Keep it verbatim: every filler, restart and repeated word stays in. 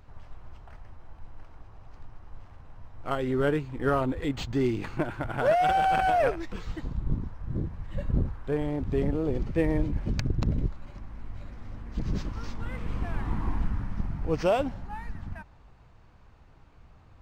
Alright, you ready? You're on H D. Ding, ding, ding. What's that?